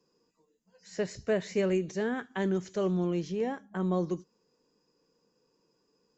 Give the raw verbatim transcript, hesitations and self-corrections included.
S'especialitzà en oftalmologia amb el doctor